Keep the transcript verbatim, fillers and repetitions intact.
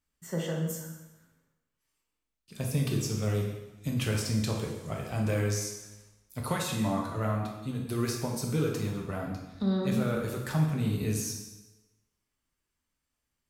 sessions? I think it's a very interesting topic, right? And there's a question mark around, you know, the responsibility of a brand. Mm. If a if a company is